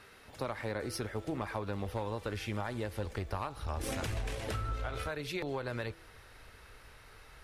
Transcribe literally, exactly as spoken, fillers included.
مقترح رئيس الحكومة حول المفاوضات الاجتماعية في القطاع الخاص. الخارجية والأمريكية